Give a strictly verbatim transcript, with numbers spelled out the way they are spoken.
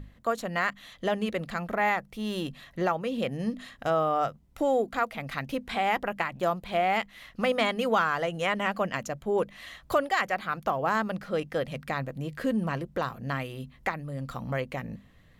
ก็ชนะแล้วนี่เป็นครั้งแรกที่เราไม่เห็นผู้เข้าแข่งขันที่แพ้ประกาศยอมแพ้ไม่แมนนี่หว่าอะไรเงี้ยนะคนอาจจะพูดคนก็อาจจะถามต่อว่ามันเคยเกิดเหตุการณ์แบบนี้ขึ้นมาหรือเปล่าในการเมืองของอเมริกัน